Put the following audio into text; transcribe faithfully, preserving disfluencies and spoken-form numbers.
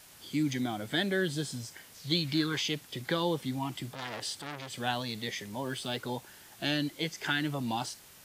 huge amount of vendors. This is the dealership to go if you want to buy a Sturgis Rally Edition motorcycle, and it's kind of a must